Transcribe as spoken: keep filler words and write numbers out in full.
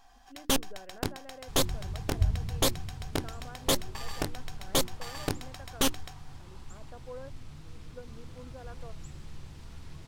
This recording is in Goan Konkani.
कुठली सुधारणा जाल्या रे त्या कर्मचाऱ्यां मदीं कामार लागिल्लो तेन्ना कांयच कळनाशिल्लें ताका आनी आतां पळय कितलो निपूण जाला तो.